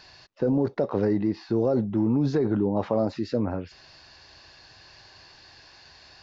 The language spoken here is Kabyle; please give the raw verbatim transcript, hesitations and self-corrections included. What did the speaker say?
Tamurt taqbaylit tuɣal-d ul n uzaglu afransis amhersan.